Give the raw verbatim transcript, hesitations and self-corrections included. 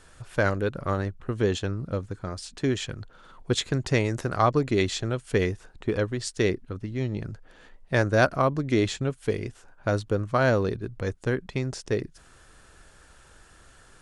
founded on a provision of the Constitution, which contains an obligation of faith to every state of the Union, and that obligation of faith has been violated by thirteen states.